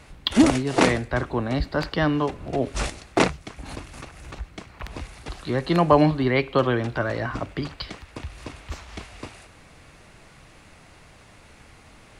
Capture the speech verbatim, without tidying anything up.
Voy a reventar con estas que ando. Oh. Y aquí nos vamos directo a reventar allá, a pique.